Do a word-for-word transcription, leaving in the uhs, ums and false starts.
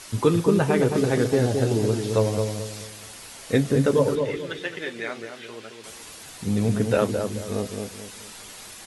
كل كل حاجة كل حاجة فيها حلو ووحش طبعا. انت انت بقى قلت ايه المشاكل اللي عندك في شغلك؟ ان ممكن تقابل